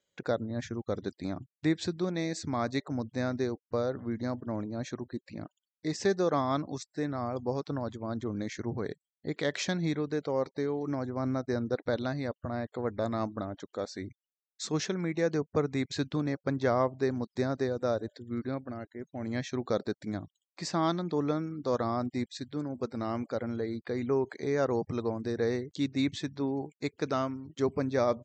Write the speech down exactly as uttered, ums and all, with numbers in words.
ਕਰਨੀਆਂ ਸ਼ੁਰੂ ਕਰ ਦਿੱਤੀਆਂ। ਦੀਪ ਸਿੱਧੂ ਨੇ ਸਮਾਜਿਕ ਮੁੱਦਿਆਂ ਦੇ ਉੱਪਰ ਵੀਡੀਓ ਬਣਾਉਣੀਆਂ ਸ਼ੁਰੂ ਕੀਤੀਆਂ। ਇਸੇ ਦੌਰਾਨ ਉਸ ਦੇ ਨਾਲ ਬਹੁਤ ਨੌਜਵਾਨ ਜੁੜਨੇ ਸ਼ੁਰੂ ਹੋਏ। ਇੱਕ ਐਕਸ਼ਨ ਹੀਰੋ ਦੇ ਤੌਰ 'ਤੇ ਉਹ ਨੌਜਵਾਨਾਂ ਦੇ ਅੰਦਰ ਪਹਿਲਾਂ ਹੀ ਆਪਣਾ ਇੱਕ ਵੱਡਾ ਨਾਮ ਬਣਾ ਚੁੱਕਾ ਸੀ। ਸੋਸ਼ਲ ਮੀਡੀਆ ਦੇ ਉੱਪਰ ਦੀਪ ਸਿੱਧੂ ਨੇ ਪੰਜਾਬ ਦੇ ਮੁੱਦਿਆਂ 'ਤੇ ਆਧਾਰਿਤ ਵੀਡੀਓ ਬਣਾ ਕੇ ਪਾਉਣੀਆਂ ਸ਼ੁਰੂ ਕਰ ਦਿੱਤੀਆਂ। ਕਿਸਾਨ ਅੰਦੋਲਨ ਦੌਰਾਨ ਦੀਪ ਸਿੱਧੂ ਨੂੰ ਬਦਨਾਮ ਕਰਨ ਲਈ ਕਈ ਲੋਕ ਇਹ ਆਰੋਪ ਲਗਾਉਂਦੇ ਰਹੇ ਕਿ ਦੀਪ ਸਿੱਧੂ ਇੱਕਦਮ ਜੋ ਪੰਜਾਬ